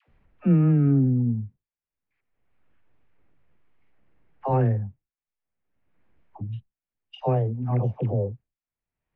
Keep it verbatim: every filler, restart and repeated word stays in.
うーん。はい。うん。はい、なるほど。